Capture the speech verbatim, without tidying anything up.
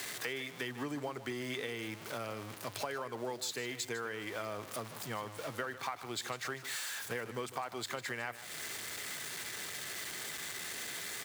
They they really want to be a uh, a player on the world stage. They're a, uh, a you know a very populous country. They are the most populous country in Africa.